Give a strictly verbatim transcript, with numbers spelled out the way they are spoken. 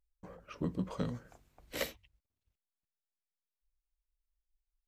Ouais, je vois à peu près, ouais.